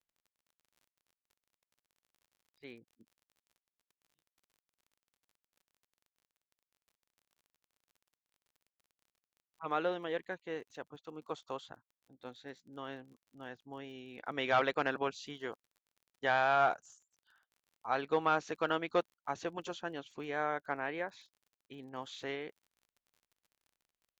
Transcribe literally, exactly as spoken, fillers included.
Sí, lo malo de Mallorca es que se ha puesto muy costosa, entonces no es, no es muy amigable con el bolsillo. Ya s- algo más económico, hace muchos años fui a Canarias y no sé